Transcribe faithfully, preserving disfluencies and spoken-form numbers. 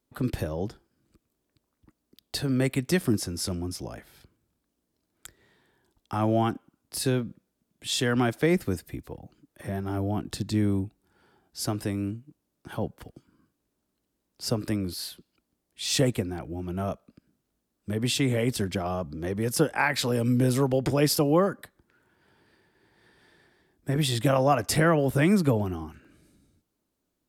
compelled to make a difference in someone's life. I want to share my faith with people, and I want to do something helpful. Something's shaking that woman up. Maybe she hates her job. Maybe it's a, actually a miserable place to work. Maybe she's got a lot of terrible things going on.